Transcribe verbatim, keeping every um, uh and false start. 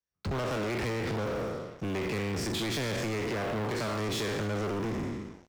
थोड़ा सा लेट है थोड़ा, लेकिन सिचुएशन ऐसी है कि आप लोगों के सामने शेयर करना ज़रूरी